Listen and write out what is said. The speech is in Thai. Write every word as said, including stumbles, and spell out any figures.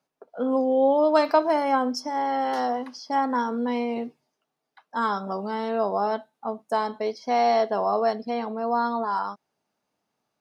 รู้ มันก็พยายามแช่ แช่น้ำในอ่างแล้วไง แบบว่าเอาจานไปแช่ แต่ว่าแวนแค่ยังไม่ว่างล้าง